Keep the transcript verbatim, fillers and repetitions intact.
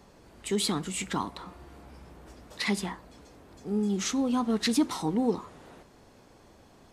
就想着去找他。柴姐，你说我要不要直接跑路了？